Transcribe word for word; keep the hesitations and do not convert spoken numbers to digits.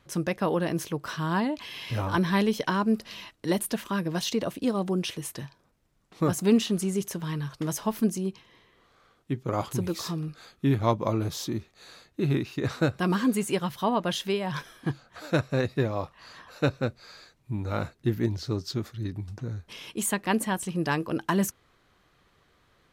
zum Bäcker oder ins Lokal ja. an Heiligabend. Letzte Frage, was steht auf Ihrer Wunschliste? Was wünschen Sie sich zu Weihnachten? Was hoffen Sie ich brauch zu nichts. bekommen? Ich habe alles. Ich, ich, ja. Da machen Sie es Ihrer Frau aber schwer. Ja, na, ich bin so zufrieden. Ich sage ganz herzlichen Dank und alles Gute.